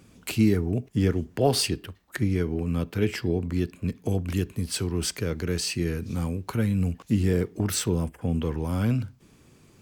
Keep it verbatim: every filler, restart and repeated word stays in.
Kijevu, jer u posjetu Kijevu na treću objetni, obljetnicu ruske agresije na Ukrajinu je Ursula von der Leyen,